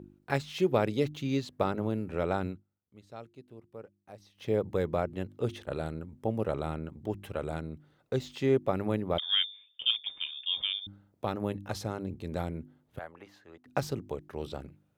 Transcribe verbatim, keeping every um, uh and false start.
اَسہِ چھِ واریاہ چیٖز پانہٕ ؤنۍ رَلان مِثال کے طور پر اَسہِ چھِ بٲے بارنٮ۪ن أچھ رَلان بُمہٕ رَلان بُتھ رَلان أسۍ چھِ پانہٕ ؤنۍ پانہٕ ؤنۍ اَسان گِنٛدان فیملی سۭتۍ اَصٕل پٲٹھۍ روزان۔